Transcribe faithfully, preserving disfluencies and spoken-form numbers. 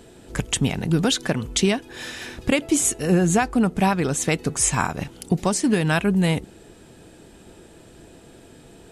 Krčmijana Gvaš Krmčija, prepis e, zakona pravila Svetog Save. U posjedu je Narodne